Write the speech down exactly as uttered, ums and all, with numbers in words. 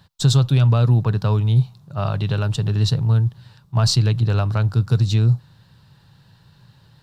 sesuatu yang baru pada tahun ini. Uh, di dalam channel Daily Segment masih lagi dalam rangka kerja.